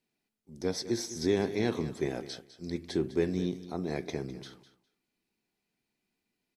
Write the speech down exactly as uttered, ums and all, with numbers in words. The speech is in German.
Das ist sehr ehrenwert, nickte Benny anerkennend.